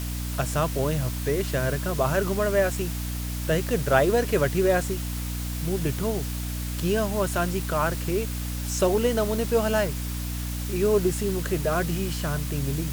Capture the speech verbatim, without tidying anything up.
असां पोएं हफ़्ते शहर खां ॿाहिर घुमण वियासीं, त हिक ड्राइवर खे वठी वियासीं। मूं ॾिठो कीअं हू असांजी कार खे सवले नमूने पियो हलाए। इहो ॾिसी मूंखे ॾाढी शांती मिली।